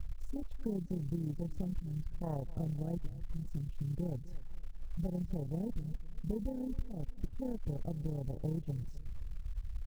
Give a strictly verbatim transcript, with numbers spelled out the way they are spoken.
Such goods as these are sometimes called unripened consumption goods, but until ripened, they bear in part the character of durable agents.